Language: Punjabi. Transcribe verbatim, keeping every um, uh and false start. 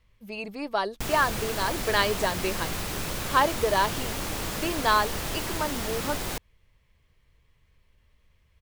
ਵੇਰਵੇ ਵੱਲ ਧਿਆਨ ਦੇ ਨਾਲ ਬਣਾਏ ਜਾਂਦੇ ਹਨ, ਹਰ ਗਰਾਹੀ ਦੇ ਨਾਲ ਇੱਕ ਮਨਮੋਹਕ